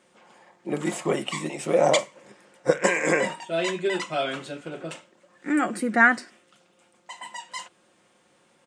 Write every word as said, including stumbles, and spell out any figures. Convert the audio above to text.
Lovely squeak, isn't it, sweetheart? So are you any good at poems then, Philippa? Not too bad.